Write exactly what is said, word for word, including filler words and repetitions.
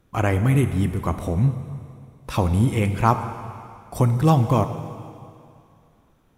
อะไรไม่ได้ดีไปกว่าผมเท่านี้เองครับคนกล้องก็